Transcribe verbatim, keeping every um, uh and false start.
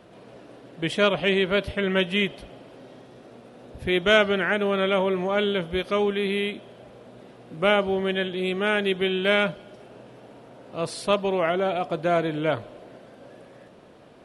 بشرحه فتح المجيد في باب عنون له المؤلف بقوله: باب من الإيمان بالله الصبر على أقدار الله.